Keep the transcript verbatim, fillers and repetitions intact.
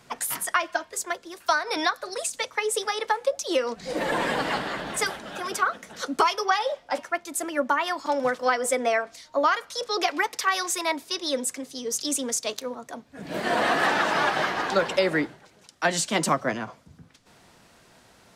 I thought this might be a fun and not the least bit crazy way to bump into you. So, can we talk? By the way, I corrected some of your bio homework while I was in there. A lot of people get reptiles and amphibians confused. Easy mistake, you're welcome. Look, Avery, I just can't talk right now.